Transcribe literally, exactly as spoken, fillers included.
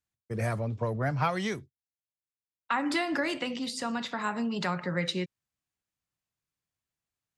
Good to have on the program. How are you? I'm doing great. Thank you so much for having me, Doctor Richey.